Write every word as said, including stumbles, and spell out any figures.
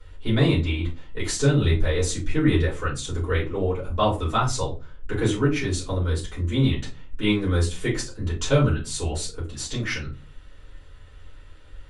He may indeed externally pay a superior deference to the great lord above the vassal, because riches are the most convenient, being the most fixed and determinate source of distinction.